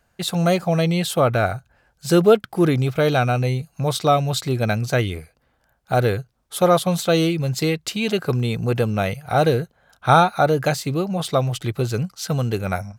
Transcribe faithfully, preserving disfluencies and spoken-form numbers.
बे संनाय-खावनायनि स्वादा जोबोद गुरैनिफ्राय लानानै मस्ला-मस्लि गोनां जायो आरो सरासनस्रायै मोनसे थि रोखोमनि मोदोमनाय आरो हा आरो गासिबो मस्ला-मस्लिफोरजों सोमोन्दो गोनां।